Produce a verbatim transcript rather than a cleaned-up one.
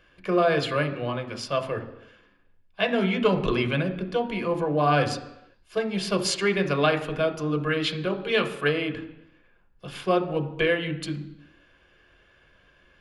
Nikolai is right in wanting to suffer. I know you don't believe in it, but don't be overwise. Fling yourself straight into life without deliberation. Don't be afraid. The flood will bear you to...